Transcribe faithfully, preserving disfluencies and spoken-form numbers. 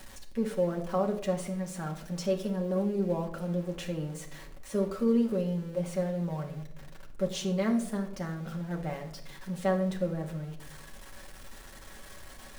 before thought of dressing herself and taking a lonely walk under the trees, so coolly green this early morning, but she now sat down on her bed and fell into a reverie.